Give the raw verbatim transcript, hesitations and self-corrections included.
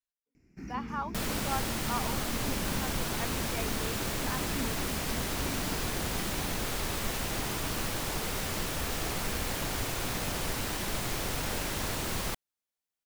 The house and garden are open to the public every day, waiting to activity.